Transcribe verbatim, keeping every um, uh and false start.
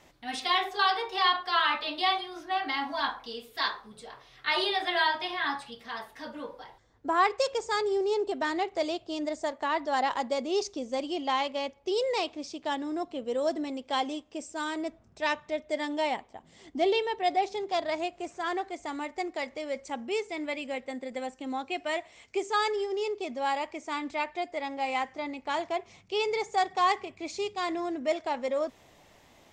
नमस्कार, स्वागत है आपका आर्ट इंडिया न्यूज में। मैं हूं आपके साथ पूजा। आइए नजर डालते हैं आज की खास खबरों पर। भारतीय किसान यूनियन के बैनर तले केंद्र सरकार द्वारा अध्यादेश के जरिए लाए गए तीन नए कृषि कानूनों के विरोध में निकाली किसान ट्रैक्टर तिरंगा यात्रा। दिल्ली में प्रदर्शन कर रहे किसानों के समर्थन करते हुए छब्बीस जनवरी गणतंत्र दिवस के मौके पर किसान यूनियन के द्वारा किसान ट्रैक्टर तिरंगा यात्रा निकालकर केंद्र सरकार के कृषि कानून बिल का विरोध